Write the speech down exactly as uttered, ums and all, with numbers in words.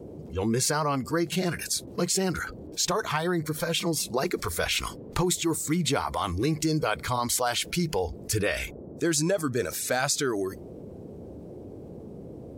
you'll miss out on great candidates like Sandra. Start hiring professionals like a professional. Post your free job on linkedin.com slash people today. There's never been a faster or